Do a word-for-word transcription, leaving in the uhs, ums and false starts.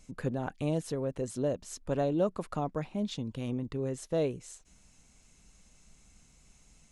could not answer with his lips, but a look of comprehension came into his face.